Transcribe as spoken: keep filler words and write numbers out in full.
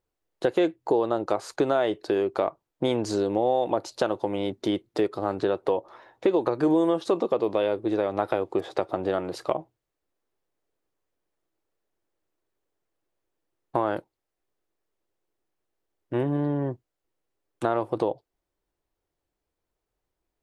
じゃあ結構なんか少ないというか、人数も、まあ、ちっちゃなコミュニティっていうか感じだと、結構学部の人とかと大学時代は仲良くした感じなんですか？はい。うーん、なるほど。